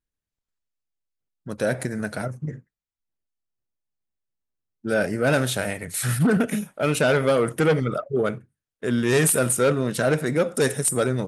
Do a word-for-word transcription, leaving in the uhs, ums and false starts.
متأكد انك عارفه؟ لا، يبقى انا مش عارف. انا مش عارف بقى، قلت لك من الاول. اللي يسأل سؤال ومش عارف اجابته يتحسب عليه